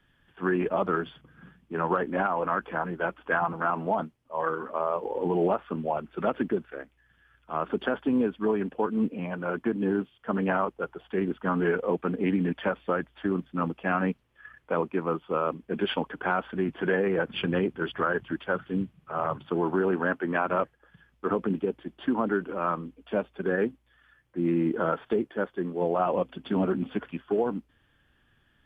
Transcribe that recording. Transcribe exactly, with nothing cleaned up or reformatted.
three others. You know, right now in our county, that's down around one or uh, a little less than one. So that's a good thing. Uh, so testing is really important, and uh, good news coming out that the state is going to open eighty new test sites, too, in Sonoma County. That will give us um, additional capacity. Today at Chenate, there's drive-through testing, um, so we're really ramping that up. We're hoping to get to two hundred um, tests today. The uh, state testing will allow up to two hundred sixty-four.